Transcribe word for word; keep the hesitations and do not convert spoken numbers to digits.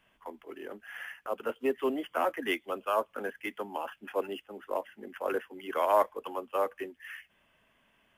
kontrollieren. Aber das wird so nicht dargelegt. Man sagt dann, es geht um Massenvernichtungswaffen im Falle vom Irak oder man sagt, in